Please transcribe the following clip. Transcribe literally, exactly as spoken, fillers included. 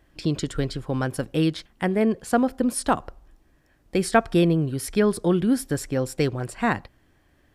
eighteen to twenty-four months of age, and then some of them stop. They stop gaining new skills or lose the skills they once had.